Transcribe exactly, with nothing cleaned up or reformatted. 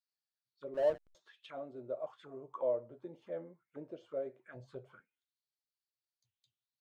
The largest towns in the Achterhoek are Doetinchem, Winterswijk and Zutphen.